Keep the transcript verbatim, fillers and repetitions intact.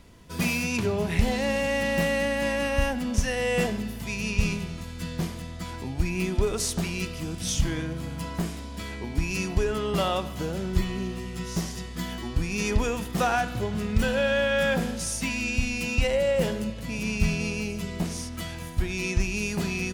Be your hands and feet. We will speak your truth. We will love the least. We will fight for mercy and peace.